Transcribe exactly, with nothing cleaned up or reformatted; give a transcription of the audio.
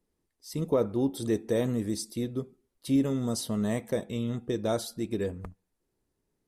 Cinco adultos de terno e vestido tiram uma soneca em um pedaço de grama.